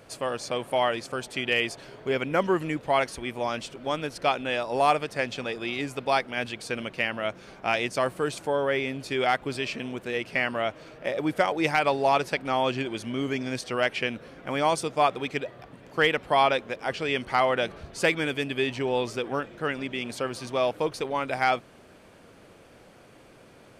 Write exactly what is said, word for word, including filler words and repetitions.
As far as so far, these first two days, we have a number of new products that we've launched. One that's gotten a, a lot of attention lately is the Blackmagic Cinema camera. Uh, it's our first foray into acquisition with a camera. Uh, we felt we had a lot of technology that was moving in this direction, and we also thought that we could create a product that actually empowered a segment of individuals that weren't currently being serviced as well, folks that wanted to have